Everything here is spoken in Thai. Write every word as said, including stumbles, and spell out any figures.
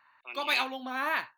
ก็ไปเอาลงมา